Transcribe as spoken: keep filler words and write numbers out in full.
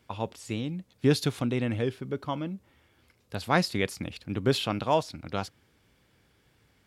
überhaupt sehen? Wirst du von denen Hilfe bekommen? Das weißt du jetzt nicht und du bist schon draußen und du hast